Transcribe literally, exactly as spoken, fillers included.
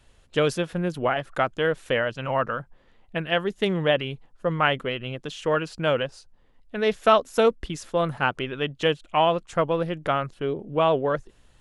Joseph and his wife got their affairs in order, and everything ready for migrating at the shortest notice, and they felt so peaceful and happy that they judged all the trouble they had gone through well worth it.